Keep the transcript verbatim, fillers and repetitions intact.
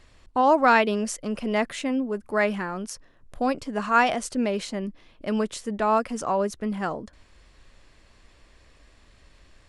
All writings in connection with greyhounds point to the high estimation in which the dog has always been held.